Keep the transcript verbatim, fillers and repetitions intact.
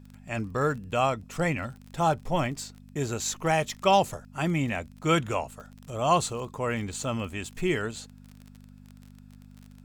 and bird dog trainer, Todd Points, is a scratch golfer. I mean a good golfer. But also, according to some of his peers,